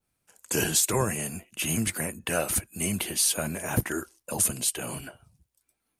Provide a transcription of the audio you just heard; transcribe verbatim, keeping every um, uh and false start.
The historian James Grant Duff named his son after Elphinstone.